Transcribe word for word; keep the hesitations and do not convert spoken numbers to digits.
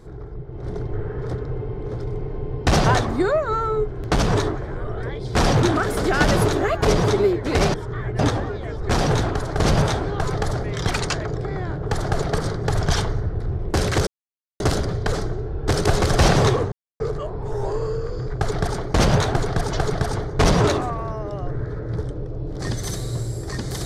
Adieu! Du machst ja alles dreckig, Liebling.